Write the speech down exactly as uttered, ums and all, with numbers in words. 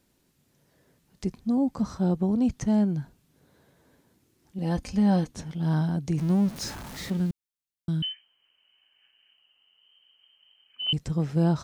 תיתנו ככה, בואו ניתן לאט לאט לעדינות של להתרווח